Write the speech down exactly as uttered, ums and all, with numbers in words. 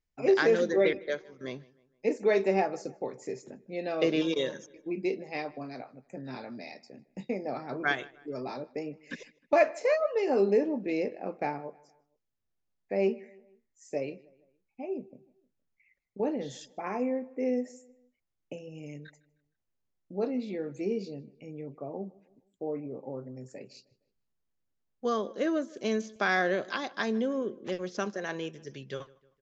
It's I know just that they're great there for me. it's great to have a support system, you know, It if is. if we didn't have one, I don't cannot imagine, you know, how we would Right. do a lot of things. But tell me a little bit about Faith Safe Haven. What inspired this, and what is your vision and your goal for your organization? Well, it was inspired. I I knew there was something I needed to be doing.